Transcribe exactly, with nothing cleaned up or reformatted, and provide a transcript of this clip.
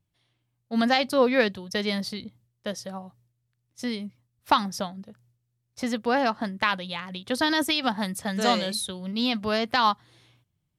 我们在做阅读这件事的时候是放松的，其实不会有很大的压力，就算那是一本很沉重的书，你也不会到